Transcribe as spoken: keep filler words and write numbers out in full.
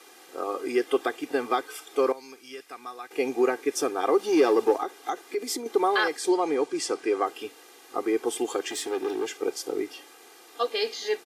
je to taký ten vak, v ktorom je tá malá kengura, keď sa narodí? Alebo ak, ak, keby si mi to mala nejak slovami opísať, tie vaky, aby je posluchači si vedeli už predstaviť. OK, čiže